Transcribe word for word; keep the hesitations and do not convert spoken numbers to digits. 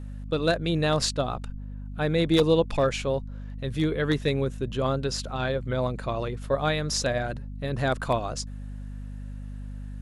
But let me now stop. I may be a little partial, and view everything with the jaundiced eye of melancholy, for I am sad, and have cause.